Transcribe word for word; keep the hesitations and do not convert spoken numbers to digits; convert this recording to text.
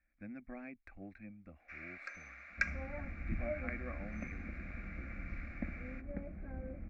Then the bride told him the whole story. Did not hide her own guilt.